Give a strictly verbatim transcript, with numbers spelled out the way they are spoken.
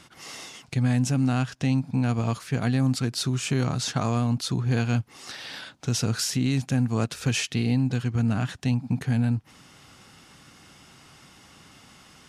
gemeinsam nachdenken, aber auch für alle unsere Zuschauer und Zuhörer, dass auch sie dein Wort verstehen, darüber nachdenken können.